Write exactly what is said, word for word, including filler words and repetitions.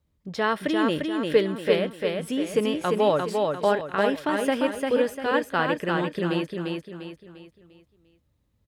जाफरी ने फिल्मफेयर, जी सिने अवार्ड्स और आईफा सहित पुरस्कार कार्यक्रमों की मेज